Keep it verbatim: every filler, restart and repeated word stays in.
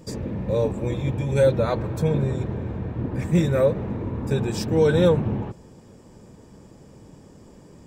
of when you do have the opportunity, you know, to destroy them.